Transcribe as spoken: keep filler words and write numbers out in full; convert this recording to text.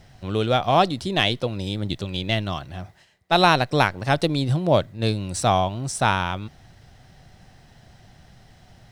ผมรู้ว่าอ๋ออยู่ที่ไหนตรงนี้มันอยู่ตรงนี้แน่นอนนะครับตลาดหลักๆนะครับจะมีทั้งหมดหนึ่ง สอง สาม